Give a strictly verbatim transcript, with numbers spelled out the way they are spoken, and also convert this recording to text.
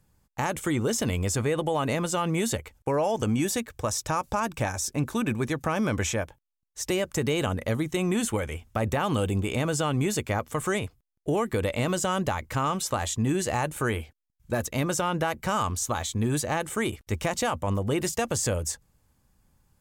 Ad-free listening is available on Amazon Music for all the music plus top podcasts included with your Prime membership. Stay up to date on everything newsworthy by downloading the Amazon Music app for free or go to amazon.com slash news ad free. That's amazon.com slash news ad free to catch up on the latest episodes.